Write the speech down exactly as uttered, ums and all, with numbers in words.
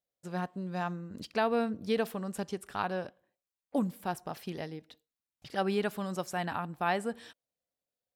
Also wir hatten, wir haben, ich glaube, jeder von uns hat jetzt gerade unfassbar viel erlebt. Ich glaube, jeder von uns auf seine Art und Weise.